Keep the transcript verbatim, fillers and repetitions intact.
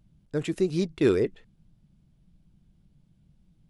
Don't you think he'd do it?